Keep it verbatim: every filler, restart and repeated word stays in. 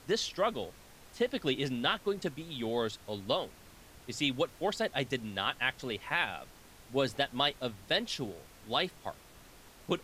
this struggle typically is not going to be yours alone. You see, what foresight I did not actually have was that my eventual life partner would